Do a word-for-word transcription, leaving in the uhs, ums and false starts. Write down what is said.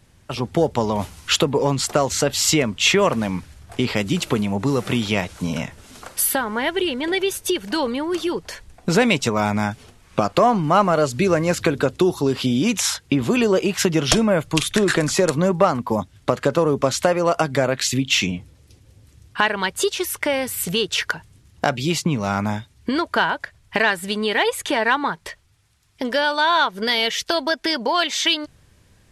по полу, чтобы он стал совсем черным, и ходить по нему было приятнее. Самое время навести в доме уют, заметила она. Потом мама разбила несколько тухлых яиц и вылила их содержимое в пустую консервную банку, под которую поставила огарок свечи. Ароматическая свечка, объяснила она. Ну как, разве не райский аромат? Главное, чтобы ты больше...